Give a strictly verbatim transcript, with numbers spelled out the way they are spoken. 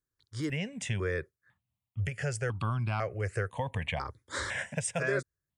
get into it because they're burned out with their corporate job. So there's